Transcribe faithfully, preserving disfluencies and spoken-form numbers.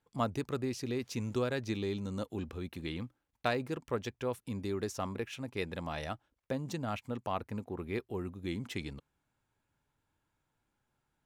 മധ്യപ്രദേശിലെ ചിന്ദ്വാര ജില്ലയിൽ നിന്ന് ഉത്ഭവിക്കുകയും ടൈഗർ പ്രൊജക്ട് ഓഫ് ഇന്ത്യയുടെ സംരക്ഷണ കേന്ദ്രമായ പെഞ്ച് നാഷണൽ പാർക്കിന് കുറുകെ ഒഴുകുകയും ചെയ്യുന്നു.